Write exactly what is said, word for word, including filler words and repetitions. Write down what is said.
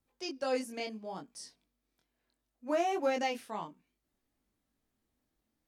did those men want? Where were they from?